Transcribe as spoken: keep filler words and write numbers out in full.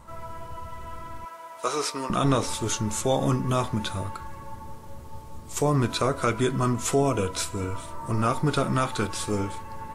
Was ist nun anders zwischen Vor- und Nachmittag? Vormittag halbiert man vor der zwölf und Nachmittag nach der zwölf.